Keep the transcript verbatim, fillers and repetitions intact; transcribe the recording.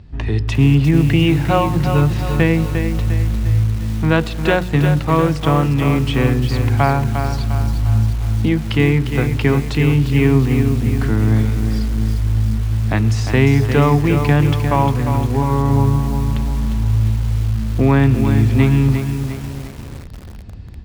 Pity you beheld the fate that death imposed on ages past. You gave the guilty yielding grace and saved a weak and fallen world. When evening